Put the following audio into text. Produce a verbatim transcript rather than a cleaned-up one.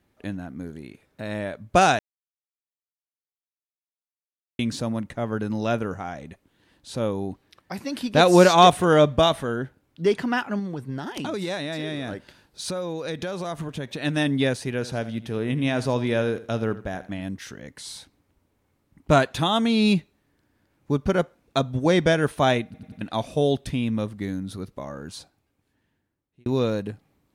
in that movie. Uh, but being someone covered in leather hide. So I think he gets that would st- offer a buffer. They come at him with knives. Oh, yeah, yeah, too. yeah, yeah. Like, so it does offer protection. And then, yes, he does have utility. And he has all the other, other Batman tricks. But Tommy would put up a way better fight than a whole team of goons with bars. He would.